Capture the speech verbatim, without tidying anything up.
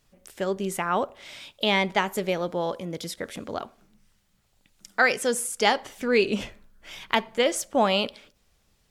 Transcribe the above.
fill these out, and that's available in the description below. All right, so step three. At this point,